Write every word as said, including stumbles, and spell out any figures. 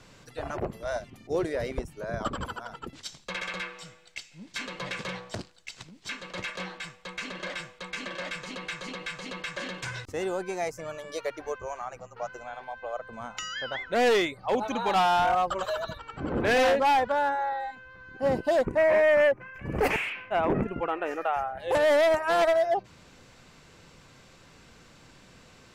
என்ன பண்ணுவ ஓடுவே ஐவிஎஸ்ல அப்படின்னா சரி ஓகே गाइस இவன் இங்கே கட்டி போட்டுறோம் நாளைக்கு வந்து பாத்துக்கலாம் நம்ம மாப்ள வரட்டுமா டடா டேய் அவுத்துட்டு போடா டேய் பை பை ஹே ஹே ஹே அவுத்துட்டு போடாண்டா என்னடா